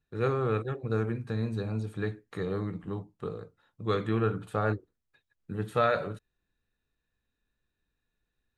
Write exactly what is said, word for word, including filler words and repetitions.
غير غير مدربين تانيين زي هانز فليك، يورجن كلوب، آه، جوارديولا اللي بتفعل اللي بتفعل